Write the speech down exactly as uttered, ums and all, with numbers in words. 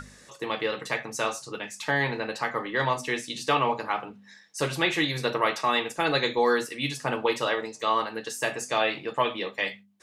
They might be able to protect themselves until the next turn and then attack over your monsters. You just don't know what could happen. So just make sure you use it at the right time. It's kind of like a Gorz. If you just kind of wait till everything's gone and then just set this guy, you'll probably be okay.